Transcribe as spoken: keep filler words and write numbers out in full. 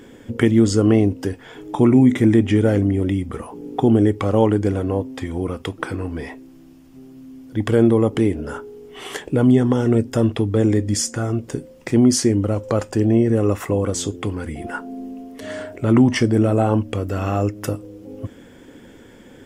imperiosamente colui che leggerà il mio libro, come le parole della notte ora toccano me. Riprendo la penna. La mia mano è tanto bella e distante che mi sembra appartenere alla flora sottomarina. La luce della lampada alta